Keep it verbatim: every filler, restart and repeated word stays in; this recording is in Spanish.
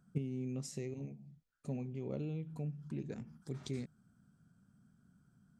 Y no sé, como, como que igual complica, porque